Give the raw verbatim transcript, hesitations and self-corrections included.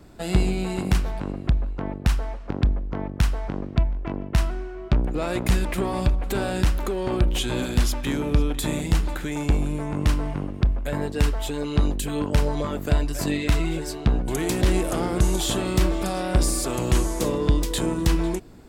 Like a drop dead gorgeous beauty queen, an addiction to all my fantasies, really unsurpassable to me.